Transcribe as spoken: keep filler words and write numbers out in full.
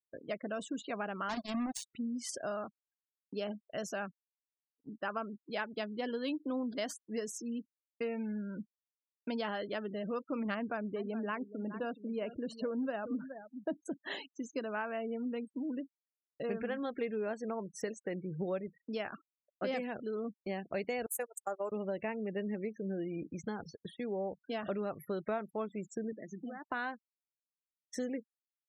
jeg kan da også huske, at jeg var der meget hjemme at spise, og ja, altså, der var, jeg, jeg, jeg led ikke nogen last, vil jeg sige. Øhm, men jeg, jeg vil da håbe på, at mine egne børn bliver hjemme langt, men det er også, fordi jeg ikke har lyst til at undvære dem. De skal da bare være hjemme længst muligt. Men på den måde blev du jo også enormt selvstændig hurtigt. Ja, og det, det er blevet. Ja, og i dag er du femogtredive år, du har været i gang med den her virksomhed i, i snart syv år, ja. Og du har fået børn forholdsvis tidligt. Altså, du er bare tidlig